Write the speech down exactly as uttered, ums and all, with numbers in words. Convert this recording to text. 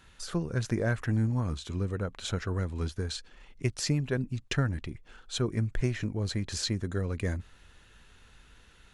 Full as the afternoon was delivered up to such a revel as this, it seemed an eternity, so impatient was he to see the girl again.